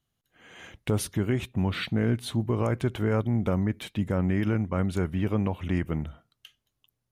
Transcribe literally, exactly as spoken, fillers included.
Das Gericht muss schnell zubereitet werden, damit die Garnelen beim Servieren noch leben.